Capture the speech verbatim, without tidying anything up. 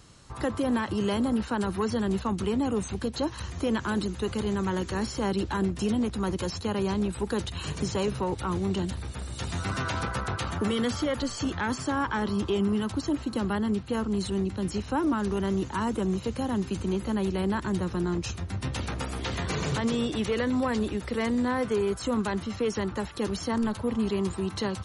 ka tena ilaina ny fanavoazana ny fambolena ireo vokatra tena andry ny toe-karena malagasy ary anodinana eto Madagasikara ihany ny vokatra izay vao ahondrana. Omena sehatra sy asa ary enoina kosa ny fikambana ny mpiarony zon'ny mpanjifa manoloana ny ady amin'ny fiakaran'ny vidin'entana ilaina andavanandro. Any ivelany moa ny Ukraine dia tsy eo ambany fifehezan'ny tafika Rosiana akory ny renivohitra